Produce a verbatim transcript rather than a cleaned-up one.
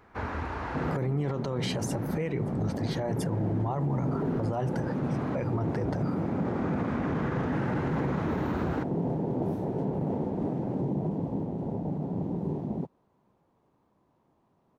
Корінні родовища сапфирів зустрічаються у мармурах, базальтах і пегматитах.